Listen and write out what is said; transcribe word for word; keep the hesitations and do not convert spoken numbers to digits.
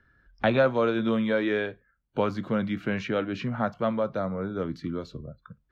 اگر وارد دنیای بازیکن دیفرنشیال بشیم حتما باید در مورد داوید سیلوا صحبت کنیم.